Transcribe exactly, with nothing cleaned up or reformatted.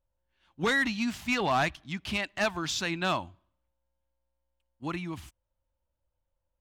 Where do you feel like you can't ever say no? What are you afraid